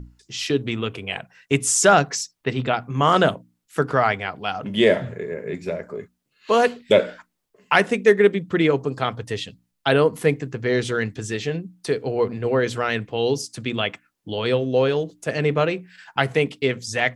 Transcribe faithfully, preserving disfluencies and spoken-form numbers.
should be looking at. It sucks that he got mono, for crying out loud. Yeah, yeah, exactly. But that- I think they're going to be pretty open competition. I don't think that the Bears are in position to, or nor is Ryan Poles, to be like loyal, loyal to anybody. I think if Zach